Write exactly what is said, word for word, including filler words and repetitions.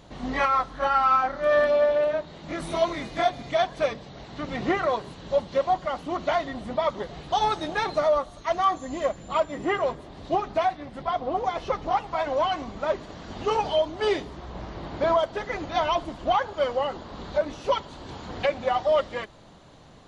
Nyakare! His soul is dedicated to the heroes of democracy who died in Zimbabwe. All the names I was announcing here are the heroes who died in Zimbabwe, who were shot one by one, like you or me. They were taken in their houses one by one and shot, and they are all dead.